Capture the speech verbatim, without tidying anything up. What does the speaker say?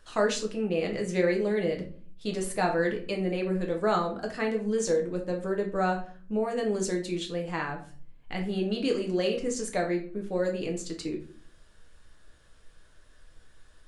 harsh-looking man is very learned. He discovered, in the neighborhood of Rome, a kind of lizard with a vertebra more than lizards usually have, and he immediately laid his discovery before the Institute.